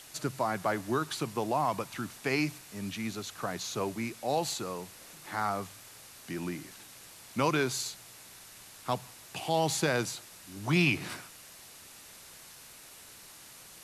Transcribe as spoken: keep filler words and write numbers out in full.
justified by works of the law, but through faith in Jesus Christ. So we also have believed. Notice how Paul says, we.